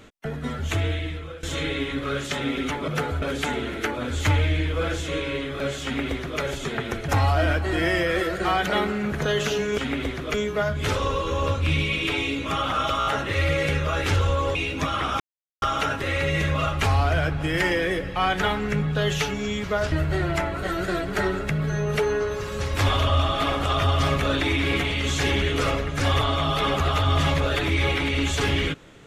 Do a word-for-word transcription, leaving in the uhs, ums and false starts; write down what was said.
अनंत शिव योगी महादेव योगी महादेव आदे अनंत शिव महाबली शिव महाबली शिव